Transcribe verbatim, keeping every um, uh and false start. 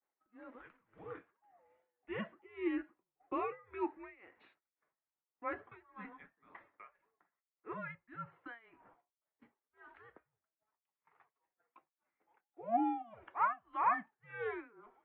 Yeah, like, what? This is Buttermilk Ranch. Rice Krispies Ranch. Ooh, it does say. Ooh, I like this.